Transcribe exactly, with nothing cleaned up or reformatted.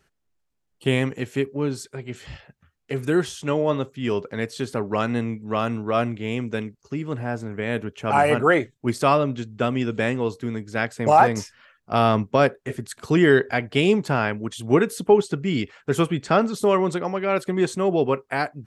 Cam, if it was like if if there's snow on the field and it's just a run and run run game, then Cleveland has an advantage with Chubb. I Hunt. agree. We saw them just dummy the Bengals doing the exact same but, thing. Um, but if it's clear at game time, which is what it's supposed to be, there's supposed to be tons of snow. Everyone's like, oh my God, it's going to be a snowball. But at